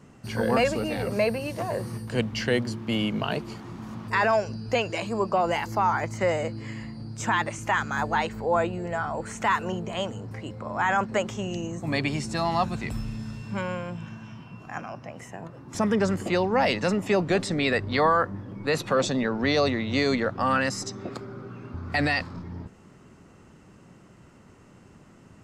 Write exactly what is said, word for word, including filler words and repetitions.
Maybe he, him. maybe he does. Could Triggs be Mike? I don't think that he would go that far to try to stop my life or, you know, stop me dating people. I don't think he's... Well, maybe he's still in love with you. Hmm, I don't think so. Something doesn't feel right. It doesn't feel good to me that you're this person, you're real, you're you, you're honest, and that